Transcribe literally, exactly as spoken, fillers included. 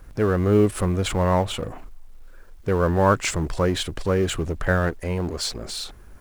They were moved from this one also. They were marched from place to place with apparent aimlessness.